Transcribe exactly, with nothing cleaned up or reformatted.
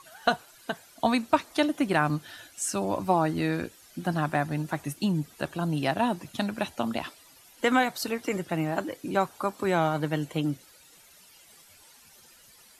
Om vi backar lite grann så var ju den här bebisen faktiskt inte planerad. Kan du berätta om det? Den var absolut inte planerad. Jakob och jag hade väl tänkt